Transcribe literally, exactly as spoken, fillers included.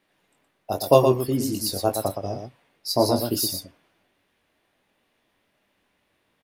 À trois reprises il se rattrapa, sans un frisson.